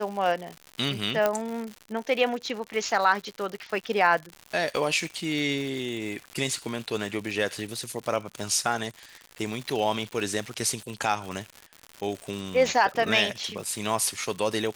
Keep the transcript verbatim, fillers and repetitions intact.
humana. Uhum. Então, não teria motivo para esse alarde todo que foi criado. É, eu acho que, que nem se comentou, né, de objetos, se você for parar pra pensar, né, tem muito homem, por exemplo, que é assim com carro, né, ou com... Né, Exatamente. tipo assim, nossa, o xodó dele é o